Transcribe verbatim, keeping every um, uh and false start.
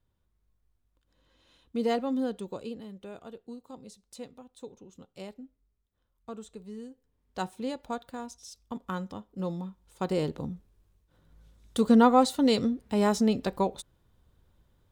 Mit album hedder Du går ind ad en dør, og det udkom i september to tusind og atten. Og du skal vide, der er flere podcasts om andre numre fra det album. Du kan nok også fornemme, at jeg er sådan en, der går